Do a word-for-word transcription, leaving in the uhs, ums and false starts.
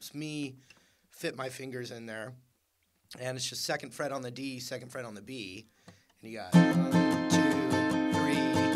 me fit my fingers in there. And it's just second fret on the D, second fret on the B. And you got one, two,